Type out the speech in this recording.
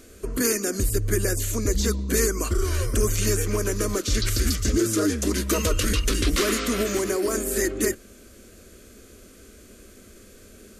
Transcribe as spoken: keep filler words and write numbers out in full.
Pena Mister Pillars funa check bema twelve years mwana na ma chick fifteen years old kuri kama pipi wali tu mwana one set